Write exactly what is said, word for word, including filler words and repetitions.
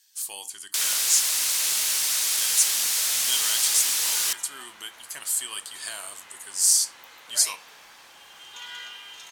fall through the cracks. And so you, you've never actually seen it all the way through, but you kind of feel like you have because you right. saw